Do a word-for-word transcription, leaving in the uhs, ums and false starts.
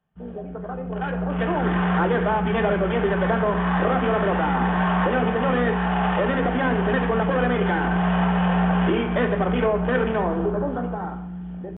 Un poquito que va a demorar el Perú. Allá está Pineda resolviendo y despejando rápido la pelota. Señoras y señores, el Nene Tapián se mete con la bola de América. Y este partido terminó en su segunda mitad.